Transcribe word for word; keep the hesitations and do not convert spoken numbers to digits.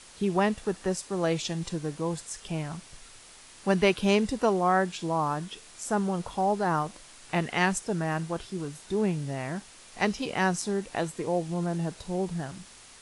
he went with this relation to the ghost's camp. When they came to the large lodge, someone called out and asked the man what he was doing there, and he answered as the old woman had told him.